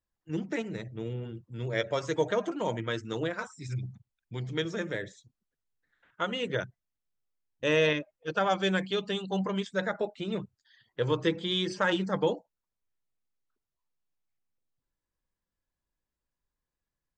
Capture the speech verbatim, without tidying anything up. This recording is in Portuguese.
Não tem, né? Não, não é, pode ser qualquer outro nome, mas não é racismo. Muito menos reverso. Amiga, é, eu tava vendo aqui, eu tenho um compromisso daqui a pouquinho. Eu vou ter que sair, tá bom?